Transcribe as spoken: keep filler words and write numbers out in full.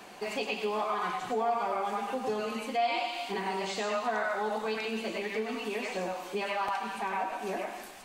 We're going to take Adora on a tour of our wonderful building today, and I'm going to show her all the great things that you're doing here, so we have a lot to be proud of here.